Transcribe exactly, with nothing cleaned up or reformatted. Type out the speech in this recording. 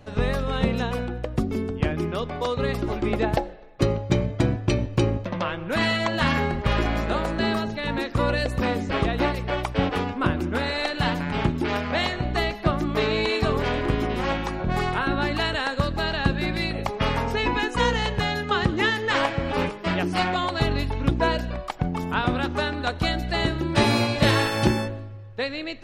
De bailar, ya no podré olvidar. Manuela, ¿dónde vas que mejor estés? Ay, ay, ay. Manuela, vente conmigo a bailar, a gozar, a vivir sin pensar en el mañana y así poder disfrutar abrazando a quien te mira. Te di mi